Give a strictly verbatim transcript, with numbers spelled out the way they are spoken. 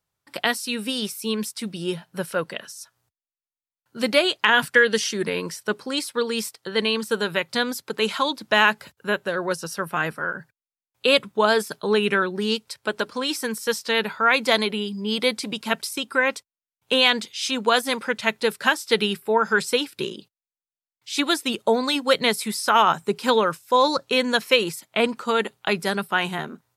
S U V seems to be the focus. The day after the shootings, the police released the names of the victims, but they held back that there was a survivor. It was later leaked, but the police insisted her identity needed to be kept secret, and she was in protective custody for her safety. She was the only witness who saw the killer full in the face and could identify him.